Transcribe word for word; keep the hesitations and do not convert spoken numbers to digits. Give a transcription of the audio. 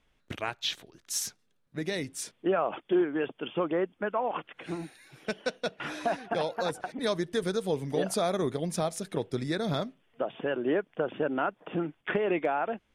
Bratschfulz. Wie geht's? Ja, du, wie es dir so geht mit achtzig. ja, also, ja, wir dir auf jeden Fall vom ganzen ja. Herzen ganz herzlich gratulieren. He? Das ist sehr lieb, das ist sehr nett. Kehre gerne.